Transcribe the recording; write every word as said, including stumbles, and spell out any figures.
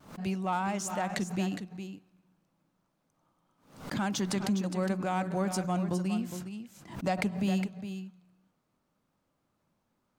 be lies, that could be, could be contradicting the Word of God, words of unbelief, that could be